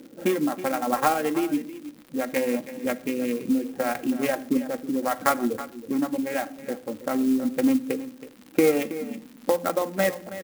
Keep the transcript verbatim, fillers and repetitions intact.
firma para la bajada del I B I, ya que, ya que nuestra idea siempre ha sido bajarlo de una manera responsablemente que ponga dos meses